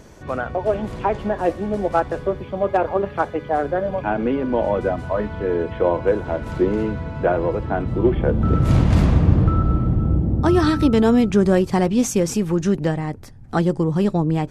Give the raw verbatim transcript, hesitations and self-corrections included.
کنن. آقا این حجم عظیم مقدسات شما در حال خفه کردن ما. همه ما آدم‌هایی که شاغل هستیم در واقع تنفروش هستیم. آیا حقی به نام جدایی طلبی سیاسی وجود دارد؟ آیا گروه‌های قومیتی